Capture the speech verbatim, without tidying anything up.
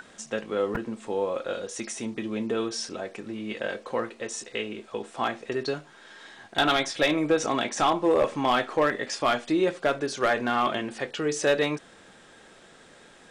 that were written for sixteen bit uh, Windows, like the uh, Cork S A zero five editor. And I'm explaining this on an example of my Cork X five D. I've got this right now in factory settings.